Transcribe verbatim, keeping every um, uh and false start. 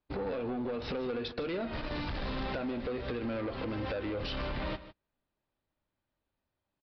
o algún walkthrough de la historia, también podéis pedírmelo en los comentarios.